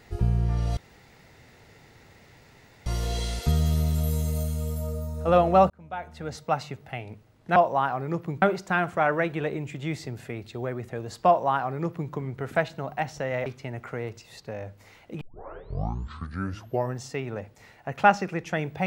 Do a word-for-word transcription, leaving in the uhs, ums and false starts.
Hello and welcome back to A Splash of Paint. Now, spotlight on an up and now it's time for our regular introducing feature where we throw the spotlight on an up and coming professional S A A in a creative stir. Introduce Warren Seeley, a classically trained painter.